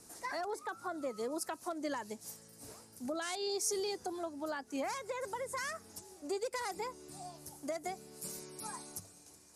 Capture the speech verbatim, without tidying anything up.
अरे उसका फोन दे दे, उसका फोन दिला दे। बुलाई इसलिए तुम लोग बुलाती है। दे बड़ी सा दीदी का है, दे दे दे